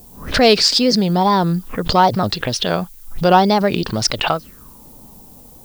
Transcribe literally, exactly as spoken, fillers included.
"Pray excuse me, madame," replied Monte Cristo, "but I never eat Muscatel."